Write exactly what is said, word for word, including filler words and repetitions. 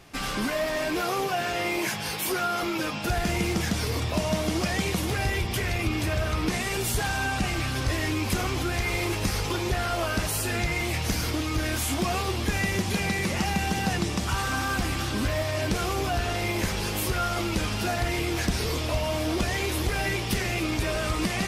Ran away from the pain, always breaking down inside, incomplete, but now I see this won't be the end. I ran away from the pain, always breaking down